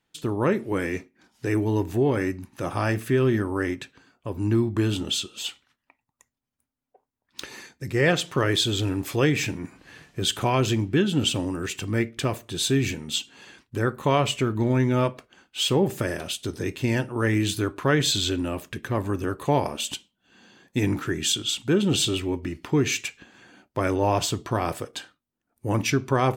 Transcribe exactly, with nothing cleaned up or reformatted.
the right way, they will avoid the high failure rate of new businesses. The gas prices and inflation is causing business owners to make tough decisions. Their costs are going up so fast that they can't raise their prices enough to cover their cost increases. Businesses will be pushed by loss of profit. Once your profit